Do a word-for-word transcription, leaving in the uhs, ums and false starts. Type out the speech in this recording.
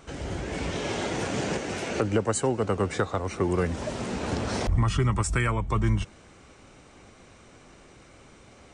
Для поселка так вообще хороший уровень. Машина постояла под инж...